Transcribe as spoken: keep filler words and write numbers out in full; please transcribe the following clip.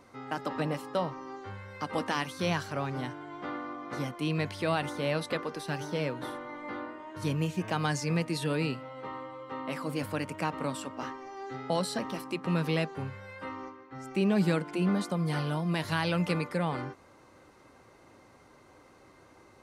Θα το πενευτώ από τα αρχαία χρόνια, γιατί είμαι πιο αρχαίος και από τους αρχαίους. Γεννήθηκα μαζί με τη ζωή. Έχω διαφορετικά πρόσωπα, όσα και αυτοί που με βλέπουν. Στείνω γιορτή μες στο μυαλό μεγάλων και μικρών.